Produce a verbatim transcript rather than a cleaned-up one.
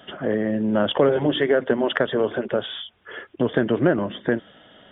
En la Escuela de Música temos casi doscientos, doscientos menos,